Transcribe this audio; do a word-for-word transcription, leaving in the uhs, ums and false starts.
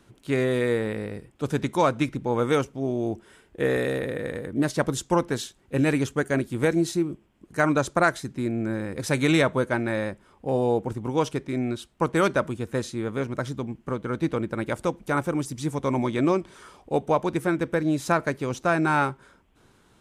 και το θετικό αντίκτυπο βεβαίως που ε, μιας και από τις πρώτες ενέργειες που έκανε η κυβέρνηση, κάνοντας πράξη την εξαγγελία που έκανε ο Πρωθυπουργός και την προτεραιότητα που είχε θέσει, βεβαίως μεταξύ των προτεραιοτήτων ήταν και αυτό, και αναφέρουμε στην ψήφο των ομογενών, όπου από ό,τι φαίνεται παίρνει σάρκα και οστά ένα